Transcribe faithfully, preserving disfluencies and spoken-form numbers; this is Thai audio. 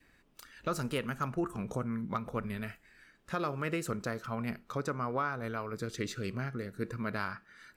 เราสังเกตไหมคำพูดของคนบางคนเนี่ยนะถ้าเราไม่ได้สนใจเขาเนี่ยเขาจะมาว่าอะไรเราเราจะเฉยๆมากเลยคือธรรมดา